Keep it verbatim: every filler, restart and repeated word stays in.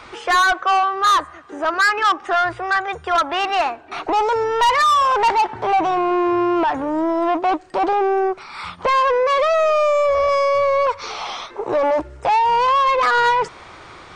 Şarkı olmaz. Zaman yok. Çalışma bitiyor. Verin. Benim marul bebeklerim, marul bebeklerim, yanlarım, yanıtlarım.